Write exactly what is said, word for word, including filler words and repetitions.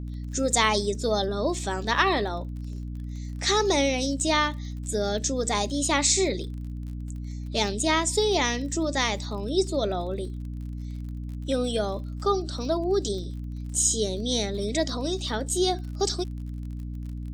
住在一座楼房的二楼，看门人一家则住在地下室里。两家虽然住在同一座楼里，拥有共同的屋顶，且面临着同一条街和同